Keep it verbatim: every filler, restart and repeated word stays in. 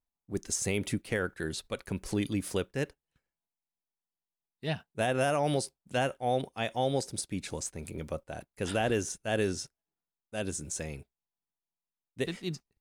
with the same two characters, but completely flipped it. Yeah, that that almost that all I almost am speechless thinking about that, because that is that is that is insane. It, it,